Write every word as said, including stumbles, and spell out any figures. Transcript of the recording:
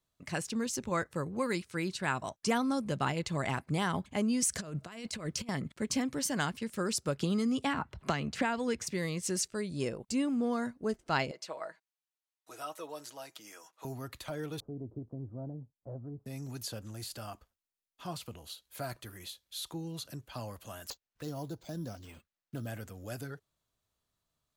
Customer support for worry-free travel. Download the Viator app now and use code Viator ten for ten percent off your first booking in the app. Find travel experiences for you. Do more with Viator. Without the ones like you, who work tirelessly to keep things running, everything would suddenly stop. Hospitals, factories, schools, and power plants, they all depend on you. No matter the weather,